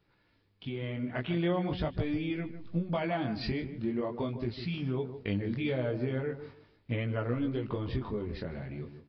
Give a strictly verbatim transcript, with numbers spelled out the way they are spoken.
quien, a quien le vamos a pedir un balance de lo acontecido en el día de ayer en la reunión del Consejo del Salario.